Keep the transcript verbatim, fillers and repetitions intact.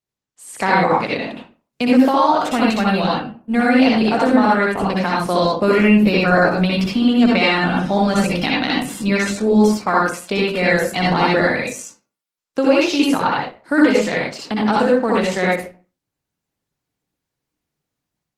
skyrocketed. In the fall of twenty twenty-one, Nuri and the other moderates on the council voted in favor of maintaining a ban on homeless encampments near schools, parks, daycares, and libraries. The way she saw it, her district and other poor districts